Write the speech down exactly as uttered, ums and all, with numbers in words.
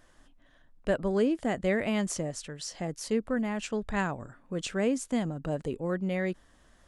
but believed that their ancestors had supernatural power which raised them above the ordinary.